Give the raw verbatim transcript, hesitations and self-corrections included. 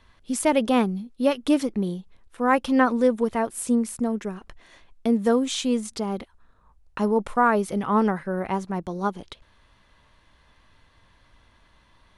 He said again, "Yet give it me, for I cannot live without seeing Snowdrop, and though she is dead, I will prize and honor her as my beloved."